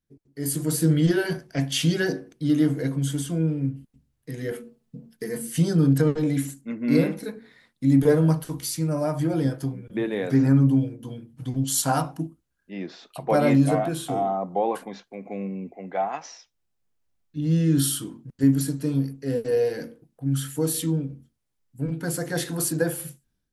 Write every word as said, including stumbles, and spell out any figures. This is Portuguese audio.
Esse você mira, atira e ele é como se fosse um. Ele é, ele é fino, então ele Uhum, entra e libera uma toxina lá violenta, um beleza. veneno de um, de um, de um sapo Isso. A que bolinha, paralisa a pessoa. a, a bola com, espum- com, com gás. Isso. Daí você tem é, como se fosse um. Vamos pensar que acho que você deve.